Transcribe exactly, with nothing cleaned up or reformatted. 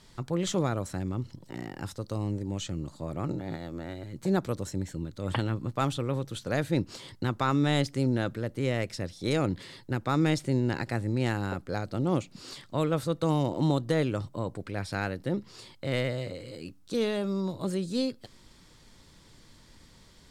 Πολύ σοβαρό θέμα ε, αυτό των δημόσιων χώρων. Ε, ε, τι να πρωτοθυμηθούμε τώρα, να πάμε στο Λόφο του Στρέφη, να πάμε στην πλατεία Εξαρχείων, να πάμε στην Ακαδημία Πλάτωνος. Όλο αυτό το μοντέλο που πλασάρεται ε, και οδηγεί